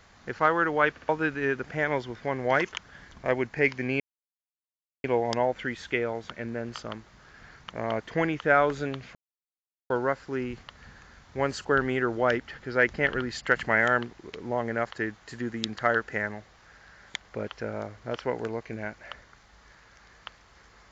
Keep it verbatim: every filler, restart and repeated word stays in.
If I were to wipe all the, the, the panels with one wipe, I would peg the needle on all three scales and then some. Uh, twenty thousand for roughly one square meter wiped, because I can't really stretch my arm long enough to, to do the entire panel. But uh, that's what we're looking at.